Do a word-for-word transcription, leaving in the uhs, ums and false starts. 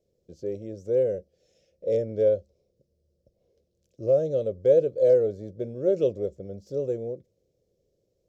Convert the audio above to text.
You see, he's there. And uh, lying on a bed of arrows, he's been riddled with them, and still they won't